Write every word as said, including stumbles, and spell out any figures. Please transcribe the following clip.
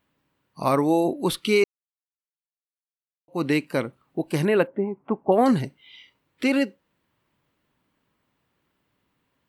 और वो उसके को देखकर वो कहने लगते हैं, तू कौन है? तेरे